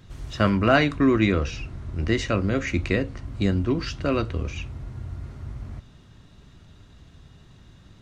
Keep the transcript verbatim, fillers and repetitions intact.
Sant Blai gloriós, deixa el meu xiquet i endús-te la tos.